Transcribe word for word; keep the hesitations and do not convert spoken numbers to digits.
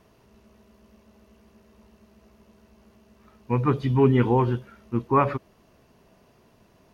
Mon petit bonnet rose me coiffe.